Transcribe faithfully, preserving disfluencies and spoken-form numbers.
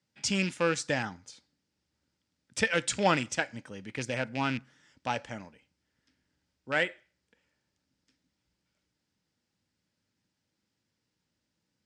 nineteen first downs. T- uh, twenty, technically, because they had one by penalty. Right?